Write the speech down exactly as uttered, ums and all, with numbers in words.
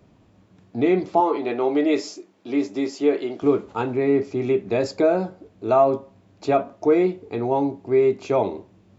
Names found in the nominees' list this year include Andre Filipe Desker, Lau Chiap Khai and Wong Kwei Cheong